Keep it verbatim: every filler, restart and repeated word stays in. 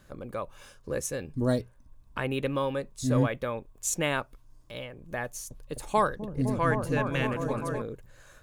them and go, listen, right. I need a moment so mm-hmm. I don't snap. And that's, it's hard. It's hard, it's hard, hard to hard, manage hard, one's hard. mood.